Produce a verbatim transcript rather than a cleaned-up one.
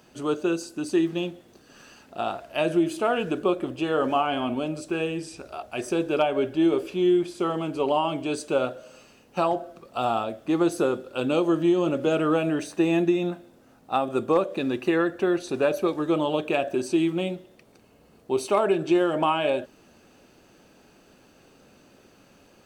with us this evening. Uh, as we've started the book of Jeremiah on Wednesdays, uh, I said that I would do a few sermons along just to help uh, give us a, an overview and a better understanding of the book and the characters. So that's what we're going to look at this evening. We'll start in Jeremiah.